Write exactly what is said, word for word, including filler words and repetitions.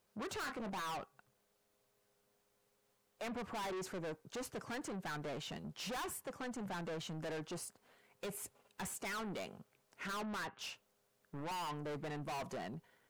we're talking about improprieties for the just the Clinton Foundation, just the Clinton Foundation that are just, it's astounding how much wrong they've been involved in.